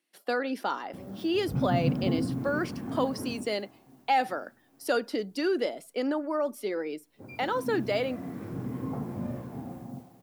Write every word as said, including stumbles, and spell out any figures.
thirty-five. He has played in his first postseason ever. So to do this in the World Series and also dating